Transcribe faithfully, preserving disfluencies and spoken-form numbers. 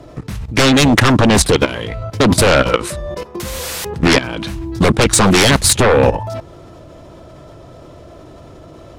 Gaming companies today. Observe. The ad. The pics on the App Store.